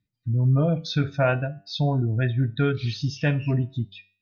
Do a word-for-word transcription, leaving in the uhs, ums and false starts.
Nos mœurs fades sont le résultat du système politique.